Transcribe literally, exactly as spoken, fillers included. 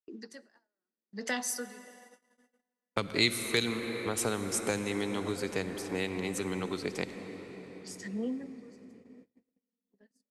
بتبقى بتاع استوديو. طب ايه فيلم مثلا مستني منه جزء تاني، مستنيين ان ينزل منه جزء تاني؟ مستنيين منه جزء تاني.